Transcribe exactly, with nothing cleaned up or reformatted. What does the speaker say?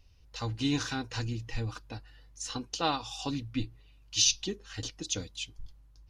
Тавгийнхаа тагийг тавихдаа сандлаа хол бий гишгээд хальтаж ойжив.